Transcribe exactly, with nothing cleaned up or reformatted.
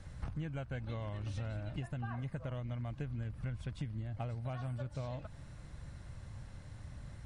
Nie dlatego, że jestem nieheteronormatywny, wręcz przeciwnie, ale uważam, że to